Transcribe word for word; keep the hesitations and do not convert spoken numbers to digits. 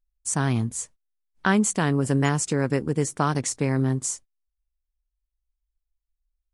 Science. Einstein was a master of it with his thought experiments.